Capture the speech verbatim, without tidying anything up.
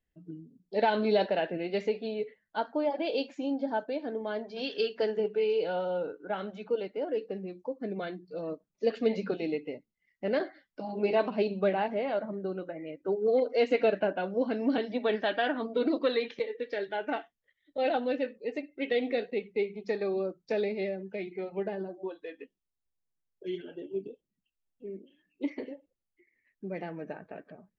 हम्म, रामलीला कराते थे, जैसे कि आपको याद है एक सीन जहाँ पे हनुमान जी एक कंधे पे अ, राम जी को लेते हैं और एक कंधे को हनुमान अ, लक्ष्मण जी को ले लेते हैं, है ना। तो मेरा भाई बड़ा है और हम दोनों बहने हैं, तो वो ऐसे करता था, वो हनुमान जी बनता था और हम दोनों को लेके ऐसे चलता था। और हम ऐसे ऐसे प्रिटेंड करते थे कि चलो वो चले हैं हम कहीं पे, और वो डायलॉग बोलते थे। तो याद है मुझे। हम्म। बड़ा मजा आता था।